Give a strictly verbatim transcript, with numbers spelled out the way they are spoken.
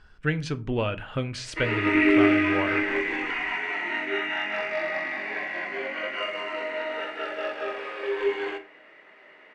Rings of blood hung suspended in the cloudy water.